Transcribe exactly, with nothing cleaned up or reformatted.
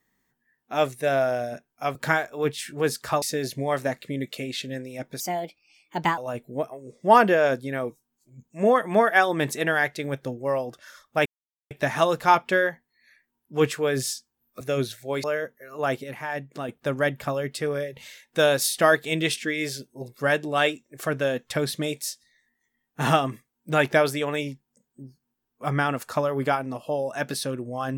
of the of which was Cullis' more of that communication in the episode about like Wanda, you know, more more elements interacting with the world, like the helicopter, which was those voice, like it had like the red color to it, the Stark Industries red light for the Toastmates, um like that was the only amount of color we got in the whole episode one.